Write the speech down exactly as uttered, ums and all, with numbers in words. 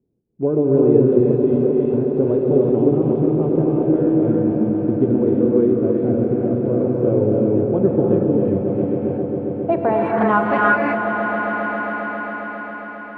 Wordle really is just such a delightful phenomenon to toss out there, and is given away for free without kind of success level, so wonderful thing to do. Hey friends, and now quick